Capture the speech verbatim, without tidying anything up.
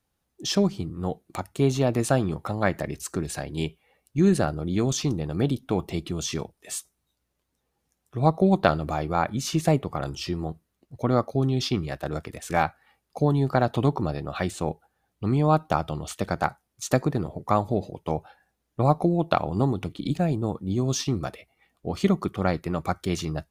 商品のパッケージやデザインを考えたり作る際に、ユーザーの利用心理のメリットを提供しようです。ロハコウォーターの場合は イーシー サイトからの注文、これは購入シーンにあたるわけですが、購入から届くまでの配送、飲み終わった後の捨て方、自宅での保管方法と、ロハコウォーターを飲むとき以外の利用シーンまでを広く捉えてのパッケージになって